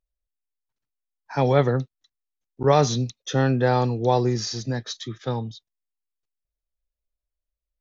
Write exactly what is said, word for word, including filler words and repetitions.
However, Rosen turned down Wallis's next two films.